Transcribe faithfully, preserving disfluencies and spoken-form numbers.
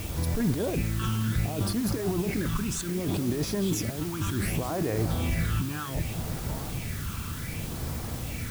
It's pretty good. Uh, Tuesday, we're looking at pretty similar conditions all the way through Friday. Now,